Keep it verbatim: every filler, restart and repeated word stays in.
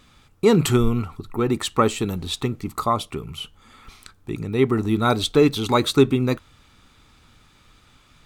in tune with great expression and distinctive costumes. Being a neighbor to the United States is like sleeping next